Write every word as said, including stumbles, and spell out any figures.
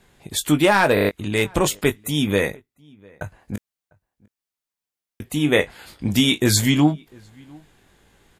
studiare le prospettive di sviluppo